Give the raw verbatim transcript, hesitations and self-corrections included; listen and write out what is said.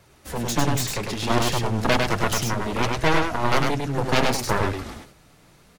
Funcions que exigeixen un tracte personal directe en l'àmbit local històric.